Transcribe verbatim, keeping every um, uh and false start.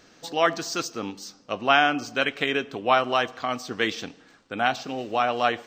largest systems of lands dedicated to wildlife conservation, the National Wildlife